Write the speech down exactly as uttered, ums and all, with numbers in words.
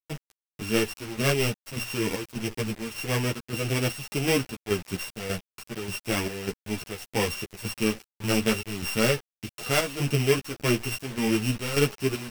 że w tym gronie wszyscy ojcy duchowi polscy mamy reprezentowane wszystkie nurty polityczne, które istniały wówczas w Polsce. To wszystkie najważniejsze. I w każdym tym nurcie politycznym był lider, który